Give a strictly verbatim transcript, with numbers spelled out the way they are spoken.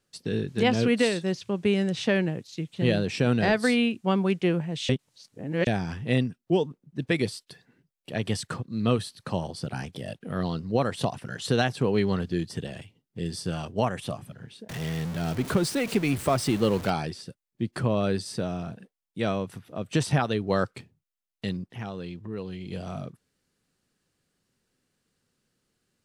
The, the yes, notes. We do. This will be in the show notes. You can. Yeah, the show notes. Every one we do has show notes. Yeah, and well, the biggest, I guess, co most calls that I get are on water softeners. So that's what we want to do today is uh, water softeners, and uh, because they can be fussy little guys, because uh, you know of, of just how they work and how they really. Uh,